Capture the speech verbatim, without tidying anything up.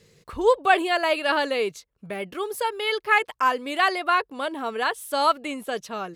खूब बढ़िया लागि रहल अछि! बेडरूमसँ मेल खाइत आलमीरा लेबाक मन हमरा सभ दिनसँ छल।